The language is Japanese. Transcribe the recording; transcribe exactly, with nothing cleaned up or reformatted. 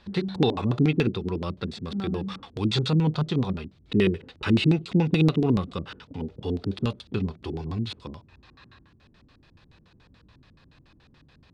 結構甘く見てるところがあったりしますけど、お医者さんの立場から言って大変基本的なところなんか、この高血圧っていうのはどうなんですか？